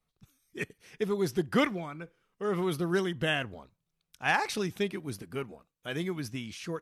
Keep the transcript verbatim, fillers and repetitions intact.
if it was the good one or if it was the really bad one. I actually think it was the good one. I think it was the short